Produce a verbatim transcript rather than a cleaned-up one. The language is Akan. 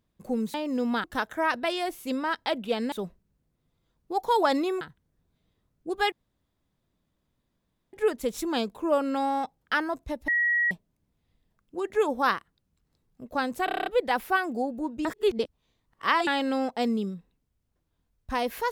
kumsan no ma kakra bɛyɛ sima aduane so. Wokɔ w'anim a wobɛduru Takyiman kuro no ano pɛpɛ. Woduru hɔ a nkwanta bi da fangoo bu bi de ayan no anim. Pae fa